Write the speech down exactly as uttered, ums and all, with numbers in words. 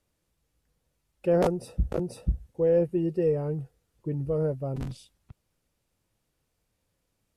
Geraint, Gwe Fyd Eang, Gwynfor Evans.